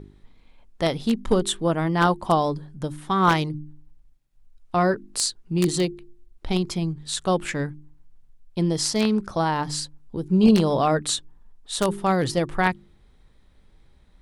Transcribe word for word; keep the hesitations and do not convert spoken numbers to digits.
that he puts what are now called the fine arts, music, painting, sculpture, in the same class with menial arts so far as their practice